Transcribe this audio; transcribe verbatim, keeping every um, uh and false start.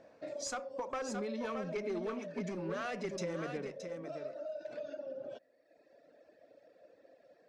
sappo ɓal million gueɗe woni ujunnaje temedere